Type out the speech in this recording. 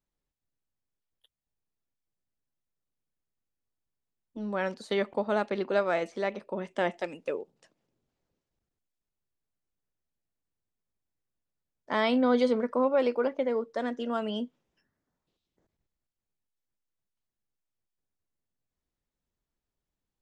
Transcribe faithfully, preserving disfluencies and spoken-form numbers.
Bueno, entonces yo escojo la película para ver si la que escojo esta vez también te gusta. Ay, no, yo siempre escojo películas que te gustan a ti, no a mí.